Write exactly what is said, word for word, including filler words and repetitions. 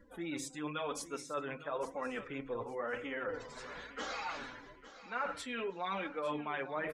feast, you'll know it's the Southern California people who are here. Not too long ago, my wife